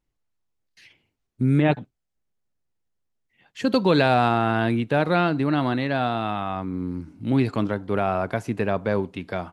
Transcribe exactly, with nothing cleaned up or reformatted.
Me ac- yo toco la guitarra de una manera mm, muy descontracturada, casi terapéutica.